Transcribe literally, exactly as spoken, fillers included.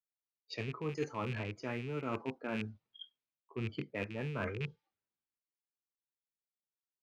ฉันควรจะถอนหายใจเมื่อเราพบกัน คุณคิดแบบนั้นไหม